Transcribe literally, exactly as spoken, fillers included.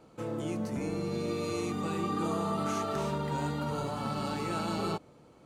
И ты поймешь, какая